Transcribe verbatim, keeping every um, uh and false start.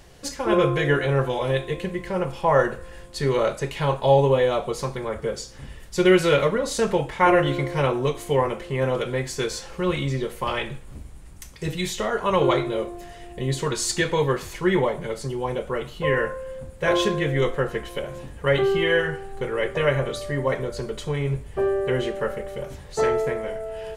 It's kind of a bigger interval, and it, it can be kind of hard to, uh, to count all the way up with something like this. So there's a, a real simple pattern you can kind of look for on a piano that makes this really easy to find. If you start on a white note, and you sort of skip over three white notes and you wind up right here, that should give you a perfect fifth. Right here, go to right there, I have those three white notes in between, there's your perfect fifth. Same thing there.